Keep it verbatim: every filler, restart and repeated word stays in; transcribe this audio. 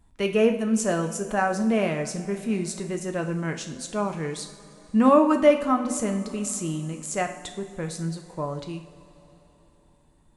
They gave themselves a thousand airs, and refused to visit other merchants' daughters, nor would they condescend to be seen except with persons of quality.